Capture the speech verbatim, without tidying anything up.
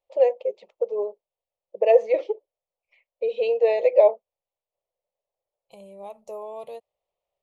né? Que é típico do, do Brasil. E rindo é legal. É, eu adoro.